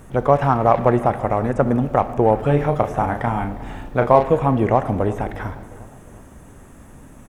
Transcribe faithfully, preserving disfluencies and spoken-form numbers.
แล้วก็ทางบริษัทของเราเนี่ยจำเป็นต้องปรับตัวเพื่อให้เข้ากับสถานการณ์แล้วก็เพื่อความอยู่รอดของบริษัทค่ะ